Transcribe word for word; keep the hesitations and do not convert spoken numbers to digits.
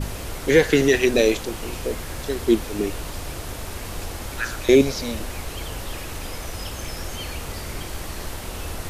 Eu já fiz minha renda extra, então tá tranquilo também. Mas eles sim.